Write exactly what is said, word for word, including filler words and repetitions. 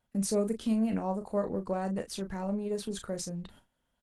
And so the king and all the court were glad that Sir Palomides was christened.